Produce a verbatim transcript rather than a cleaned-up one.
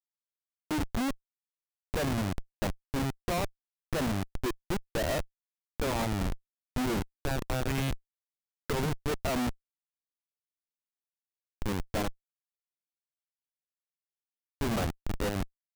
cần chăm sóc, cần sự giúp đỡ, còn người Samari đối với ông người ta